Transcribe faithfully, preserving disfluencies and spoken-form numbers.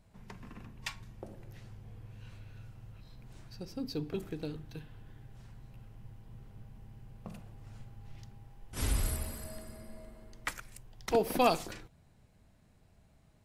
Questa stanza è un po' inquietante. Oh fuck!